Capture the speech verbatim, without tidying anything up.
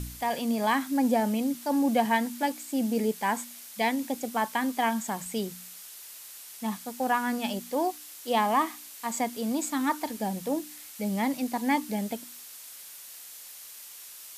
Style inilah menjamin kemudahan, fleksibilitas, dan kecepatan transaksi. Nah, kekurangannya itu ialah aset ini sangat tergantung dengan internet dan teknologi.